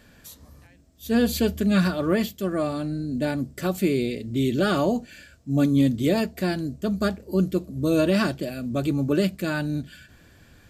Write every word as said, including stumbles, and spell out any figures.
Sesetengah restoran dan kafe di Laos menyediakan tempat untuk berehat bagi membolehkan